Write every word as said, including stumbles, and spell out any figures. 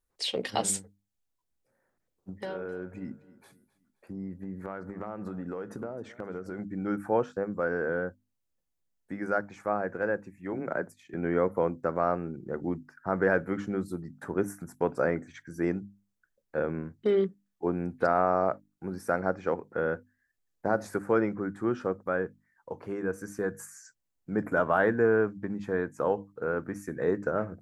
Das ist schon krass. Mhm. Und Ja. äh, wie, wie, wie, war, wie waren so die Leute da? Ich kann mir das irgendwie null vorstellen, weil, äh, wie gesagt, ich war halt relativ jung, als ich in New York war und da waren, ja gut, haben wir halt wirklich nur so die Touristenspots eigentlich gesehen. Ähm, Hm. und da muss ich sagen, hatte ich auch, äh, da hatte ich so voll den Kulturschock, weil, okay, das ist jetzt, mittlerweile bin ich ja jetzt auch äh, ein bisschen älter.